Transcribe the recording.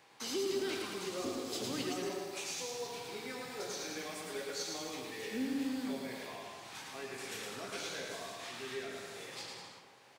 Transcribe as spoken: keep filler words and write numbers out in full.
縮んでない感じがすごいですね。微妙には縮んでますけど、やっぱり締まるんで、表面があれですけど、中自体は入れれなくて。